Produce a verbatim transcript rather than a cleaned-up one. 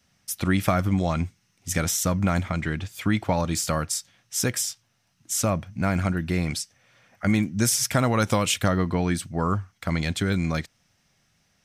It's three, five, and one. He's got a sub nine hundred, three quality starts, six sub nine hundred games. I mean, this is kind of what I thought Chicago goalies were coming into it. And like,